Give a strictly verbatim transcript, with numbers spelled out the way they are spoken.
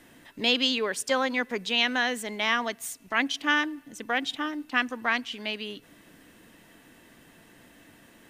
Maybe you are still in your pajamas and now it's brunch time. Is it brunch time? Time for brunch, and maybe